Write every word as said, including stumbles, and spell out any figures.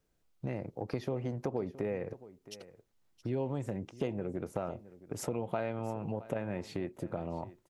ね、お化粧品とこ行って、美容部員さんに聞きゃいいんだろうけどさ、そのお金ももったいないし、っていうかあの、